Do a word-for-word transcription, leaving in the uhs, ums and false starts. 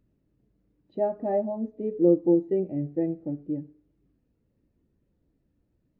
Chia Kiah Hong Steve, Low Poh Seng and Frank Cloutier.